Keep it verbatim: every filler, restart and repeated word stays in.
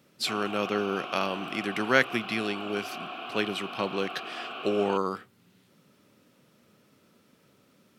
or another, um, either directly dealing with Plato's Republic or